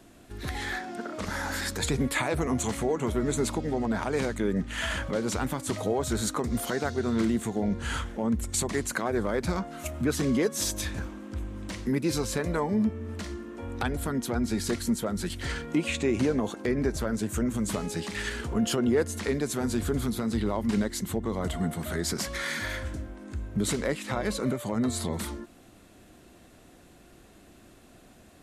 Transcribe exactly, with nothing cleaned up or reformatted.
Da steht ein Teil von unseren Fotos. Wir müssen jetzt gucken, wo wir eine Halle herkriegen, weil das einfach zu groß ist. Es kommt am Freitag wieder eine Lieferung und so geht es gerade weiter. Wir sind jetzt mit dieser Sendung Anfang zwanzig sechsundzwanzig. Ich stehe hier noch Ende zwanzig fünfundzwanzig und schon jetzt Ende zwanzig fünfundzwanzig laufen die nächsten Vorbereitungen für Faces. Wir sind echt heiß und wir freuen uns drauf.